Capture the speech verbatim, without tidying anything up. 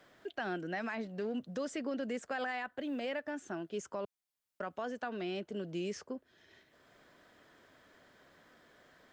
cantando, né? Mas do, do segundo disco ela é a primeira canção que escolhe propositalmente no disco.